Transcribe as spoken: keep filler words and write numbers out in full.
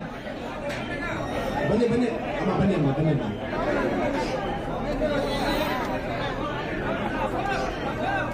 ಬನ್ನಿ ಬನ್ನಿ ಅಮ್ಮ ಬನ್ನಿ ಅಮ್ಮ ಬನ್ನಿ